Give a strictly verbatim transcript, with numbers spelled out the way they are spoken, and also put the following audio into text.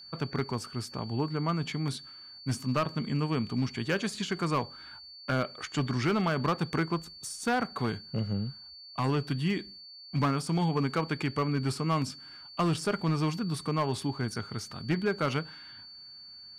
приклад з Христа було для мене чимось нестандартним і новим, тому що я частіше казав, що дружина має брати приклад з церкви, угу. але тоді в мене самого виникав такий певний дисонанс. Але ж церква не завжди досконало слухається Христа. Біблія каже,